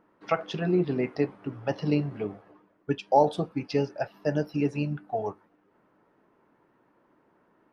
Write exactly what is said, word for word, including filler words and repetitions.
structurally related to methylene blue, which also features a phenothiazine core.